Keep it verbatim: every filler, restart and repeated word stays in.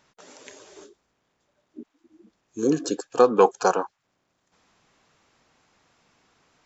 мультик про доктора